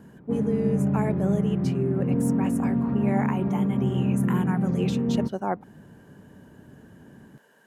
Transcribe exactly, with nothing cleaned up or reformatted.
We lose our ability to express our queer identities and our relationships with our